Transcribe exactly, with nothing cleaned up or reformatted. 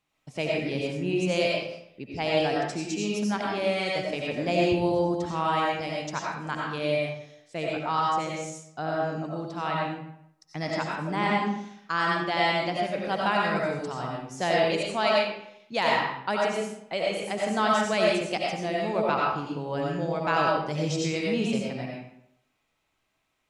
the favourite years of music. We play like two tunes from that year, the favourite label of all time, playing a track from that year, favourite artists um, of all time, and a track from them, and then their favourite club banger of all time. So it's quite, yeah, I just, it's, it's a nice way to get to know more about people and more about the history of music, I think.